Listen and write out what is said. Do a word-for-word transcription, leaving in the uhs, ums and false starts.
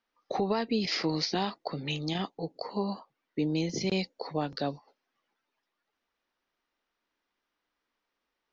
Kuba bifuza kumenya uko bimeze ku bagabo